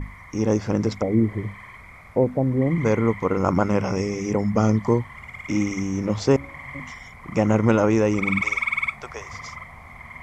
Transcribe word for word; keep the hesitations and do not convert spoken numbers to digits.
ir a diferentes países. O también verlo por la manera de ir a un banco y, no sé, ganarme la vida ahí en un día. ¿Tú qué dices?